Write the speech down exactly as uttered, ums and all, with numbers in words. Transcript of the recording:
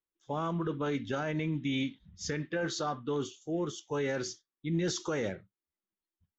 formed by joining the centers of those four squares in a square.